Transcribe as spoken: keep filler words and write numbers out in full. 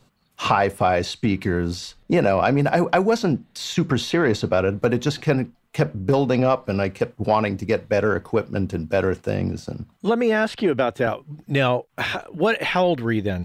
hi-fi speakers. You know, I mean, I, I wasn't super serious about it, but it just kind of kept building up, and I kept wanting to get better equipment and better things. And let me ask you about that. Now, what, how old were you then?